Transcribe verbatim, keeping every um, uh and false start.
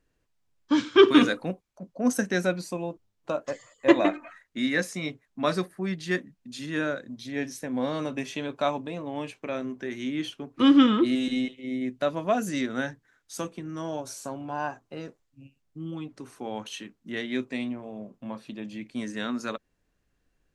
Pois é, com, com com certeza absoluta é, é lá. E assim, mas eu fui dia, dia, dia de semana, deixei meu carro bem longe para não ter risco Uhum. e, e tava vazio, né? Só que, nossa, o mar é muito forte. E aí eu tenho uma filha de quinze anos, ela